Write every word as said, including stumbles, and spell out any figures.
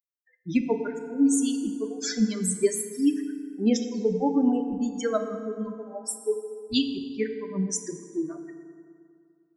гіпоперфузії і порушенням зв'язків між лобовими відділами грудного мозку і підкірковими структурами.